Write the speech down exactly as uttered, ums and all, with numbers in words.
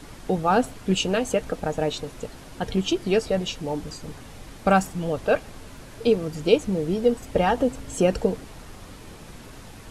у вас включена сетка прозрачности. Отключить ее следующим образом. Просмотр. И вот здесь мы видим спрятать сетку